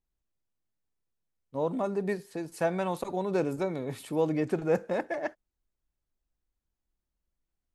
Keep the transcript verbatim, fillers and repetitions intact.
Normalde biz se- sen ben olsak onu deriz değil mi? Çuvalı getir de.